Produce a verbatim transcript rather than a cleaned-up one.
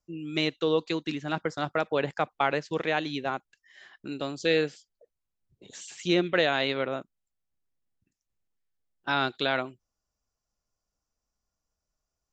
método que utilizan las personas para poder escapar de su realidad. Entonces, siempre hay, ¿verdad? Ah, claro.